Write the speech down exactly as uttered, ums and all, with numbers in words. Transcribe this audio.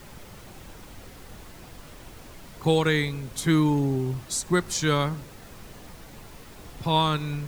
According to Scripture, upon